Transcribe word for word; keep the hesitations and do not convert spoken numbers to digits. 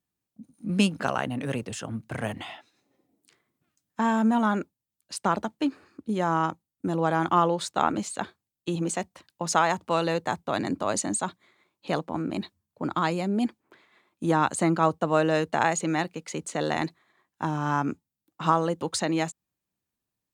minkälainen yritys on Brönö? Ää, me ollaan startuppi ja me luodaan alustaa, missä ihmiset, osaajat voi löytää toinen toisensa helpommin kuin aiemmin. Ja sen kautta voi löytää esimerkiksi itselleen ää, hallituksen ja